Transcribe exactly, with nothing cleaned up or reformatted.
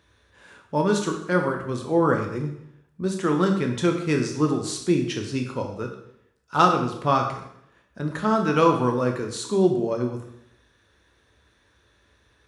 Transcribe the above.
While Mister Everett was orating, Mister Lincoln took his little speech, as he called it, out of his pocket and conned it over like a schoolboy with